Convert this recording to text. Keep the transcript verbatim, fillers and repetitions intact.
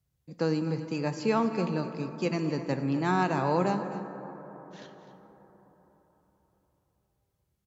proyecto de investigación, ¿qué es lo que quieren determinar ahora?